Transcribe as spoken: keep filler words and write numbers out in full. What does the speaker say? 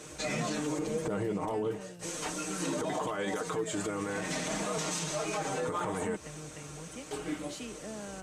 Down here in the hallway. Gotta be quiet, you got coaches down there. Come in here. She, uh